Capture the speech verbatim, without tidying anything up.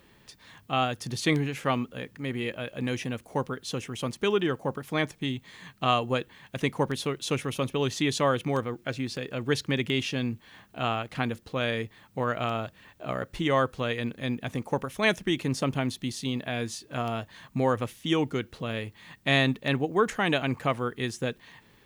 Uh, to distinguish it from uh, maybe a, a notion of corporate social responsibility or corporate philanthropy, uh, what I think corporate so- social responsibility, C S R, is more of a, as you say, a risk mitigation uh, kind of play or uh, or a P R play, and and I think corporate philanthropy can sometimes be seen as uh, more of a feel-good play. And and what we're trying to uncover is that